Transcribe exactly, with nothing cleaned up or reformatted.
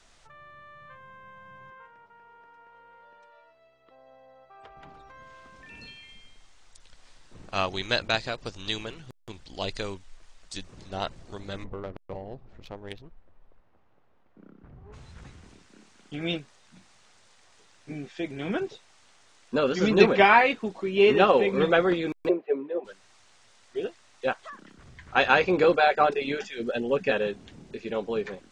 Uh, we met back up with Newman, whom Lyko did not remember at all, for some reason. You mean... You mean Fig Newman? No, this you is mean Newman. The guy who created no, Fig Newman? No, remember you named him Newman. Really? Yeah. I, I can go back onto YouTube and look at it if you don't believe me.